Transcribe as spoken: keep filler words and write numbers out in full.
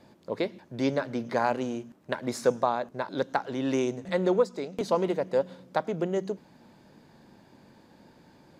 Okay? Dia nak digari, nak disebat, nak letak lilin. And the worst thing, suami dia kata, tapi benda tu